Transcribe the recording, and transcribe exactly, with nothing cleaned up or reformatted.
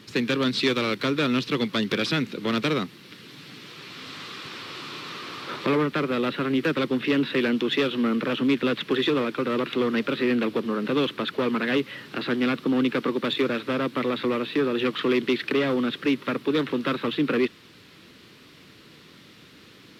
Aquesta intervenció de l'alcalde, el nostre company Pere Sant. Bona tarda. Hola, bona tarda. La serenitat, la confiança i l'entusiasme han resumit l'exposició de l'alcalde de Barcelona i president del COP noranta-dos, Pasqual Maragall, ha assenyalat com a única preocupació hores d'ara per la celebració dels Jocs Olímpics crear un esperit per poder enfrontar-se als imprevistos